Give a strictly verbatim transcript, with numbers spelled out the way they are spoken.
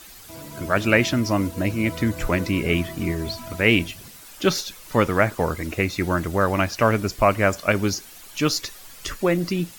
Congratulations on making it to twenty-eight years of age. Just for the record, in case you weren't aware, when I started this podcast, I was just twenty